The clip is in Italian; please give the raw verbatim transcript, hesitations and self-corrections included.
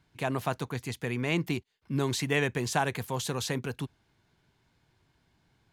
che hanno fatto questi esperimenti non si deve pensare che fossero sempre tutti